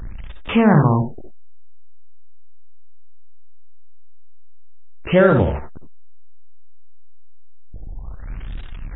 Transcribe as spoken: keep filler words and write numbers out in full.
Caramel. Caramel.